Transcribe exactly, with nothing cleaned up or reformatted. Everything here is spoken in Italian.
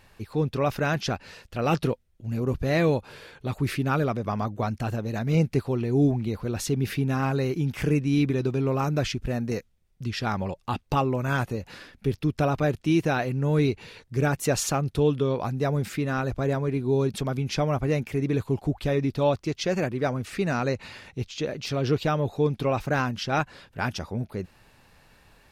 e contro la Francia, tra l'altro un europeo la cui finale l'avevamo agguantata veramente con le unghie, quella semifinale incredibile dove l'Olanda ci prende, diciamolo, a pallonate per tutta la partita e noi grazie a Santoldo andiamo in finale, pariamo i rigori, insomma vinciamo una partita incredibile col cucchiaio di Totti eccetera, arriviamo in finale e ce, ce la giochiamo contro la Francia Francia comunque